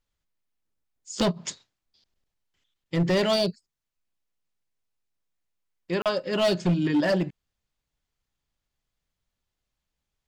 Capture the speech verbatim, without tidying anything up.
بالظبط. انت ايه رايك؟ ايه رايك ايه رايك في اللي الاهلي